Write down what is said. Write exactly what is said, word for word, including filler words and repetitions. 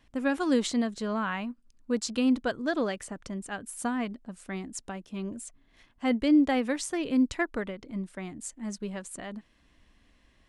The Revolution of July, which gained but little acceptance outside of France by kings, had been diversely interpreted in France, as we have said.